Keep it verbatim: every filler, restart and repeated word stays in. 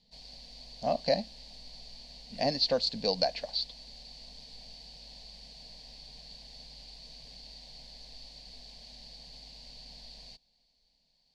Okay. And it starts to build that trust.